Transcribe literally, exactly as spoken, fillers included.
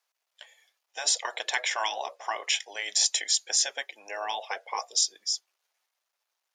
This architectural approach leads to specific neural hypotheses.